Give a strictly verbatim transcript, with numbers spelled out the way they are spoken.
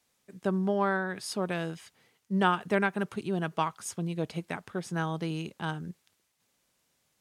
the more sort of not, they're not going to put you in a box when you go take that personality um,